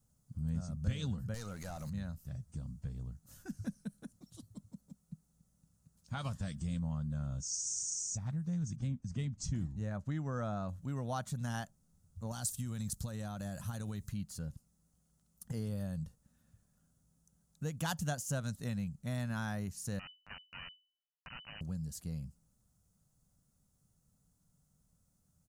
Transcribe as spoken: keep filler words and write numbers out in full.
Amazing. Uh, Baylor. Baylor got them, yeah. Dadgum Baylor. How about that game on uh, Saturday? Was it game? It was game two. Yeah, we were uh, we were watching that the last few innings play out at Hideaway Pizza, and they got to that seventh inning, and I said, "Win this game."